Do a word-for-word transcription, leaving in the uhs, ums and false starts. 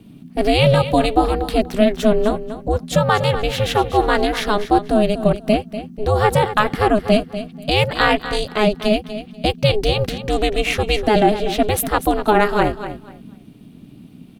Rail ও পরিবহন ক্ষেত্রের জন্য উচ্চমানের বিশেষজ্ঞ মানের সম্পদ তৈরি করতে দু হাজার আঠারোতে N R T I K একটি ডিমড টু বি বিশ্ববিদ্যালয় হিসেবে স্থাপন করা হয়।